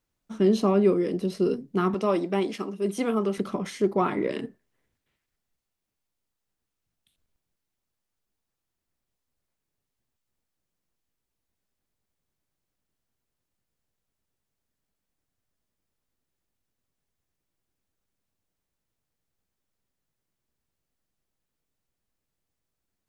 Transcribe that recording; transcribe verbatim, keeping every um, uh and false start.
很少有人就是拿不到一半以上的分，基本上都是考试挂人。